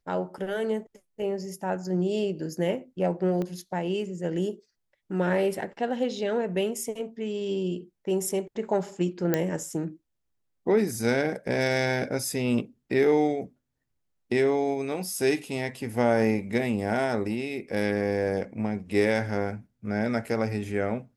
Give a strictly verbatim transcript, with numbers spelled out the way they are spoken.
a Ucrânia tem os Estados Unidos, né? E alguns outros países ali, mas aquela região é bem sempre, tem sempre conflito, né? Assim. Pois é, é assim, eu eu não sei quem é que vai ganhar ali é, uma guerra, né, naquela região.